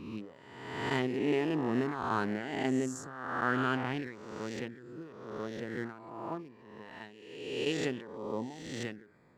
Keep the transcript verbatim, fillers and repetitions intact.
and man and woman on there, and then are non-binary, or gender, or gender non-conforming, agender, or multi-gender.